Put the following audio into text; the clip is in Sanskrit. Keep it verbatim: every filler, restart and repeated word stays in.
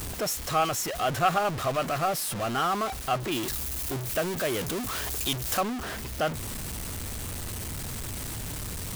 रिक्तस्थानस्य अधः भवतः स्वनाम अपि उट्टङ्कयतु। इत्थं तत्